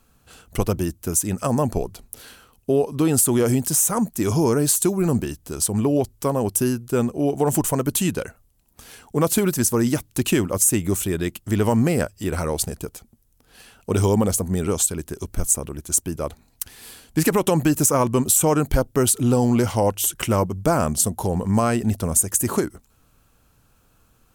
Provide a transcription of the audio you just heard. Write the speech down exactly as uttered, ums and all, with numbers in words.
Prata Beatles i en annan podd. Och då insåg jag hur intressant det är att höra historien om Beatles, om låtarna och tiden och vad de fortfarande betyder. Och naturligtvis var det jättekul att Sigge och Fredrik ville vara med i det här avsnittet. Och det hör man nästan på min röst, jag är lite upphetsad och lite speedad. Vi ska prata om Beatles album sergeant Pepper's Lonely Hearts Club Band som kom maj nittonhundrasextiosju.